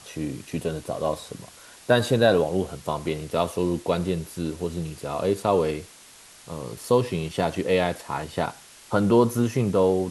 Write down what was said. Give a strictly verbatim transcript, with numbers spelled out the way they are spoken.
去去真的找到什么。但现在的网络很方便，你只要输入关键字，或是你只要哎稍微呃搜寻一下，去 A I 查一下，很多资讯都